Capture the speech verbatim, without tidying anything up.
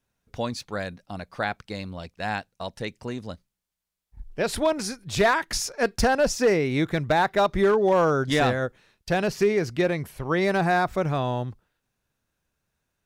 point spread on a crap game like that, I'll take Cleveland. This one's Jacks at Tennessee. You can back up your words yeah. there. Tennessee is getting three and a half at home.